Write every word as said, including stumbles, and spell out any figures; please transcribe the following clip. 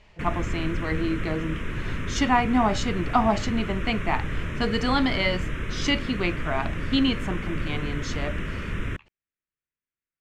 A couple scenes where he goes and, should I? No, I shouldn't. Oh, I shouldn't even think that. So the dilemma is, should he wake her up? He needs some companionship.